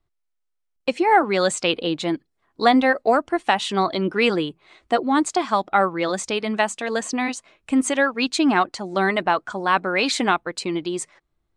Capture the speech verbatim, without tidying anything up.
If you're a real estate agent, lender, or professional in Greeley that wants to help our real estate investor listeners, consider reaching out to learn about collaboration opportunities